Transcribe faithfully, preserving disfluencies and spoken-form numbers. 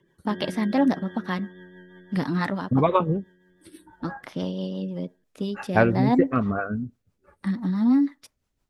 pakai sandal nggak apa-apa kan? Nggak ngaruh apa? Nggak apa-apa. Oke, berarti jalan. Harusnya sih aman. Uh-uh.